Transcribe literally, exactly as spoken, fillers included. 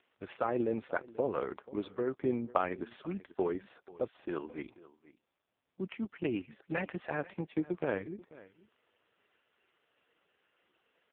The silence that followed was broken by the sweet voice of Sylvie. "Would you please let us out into the road?"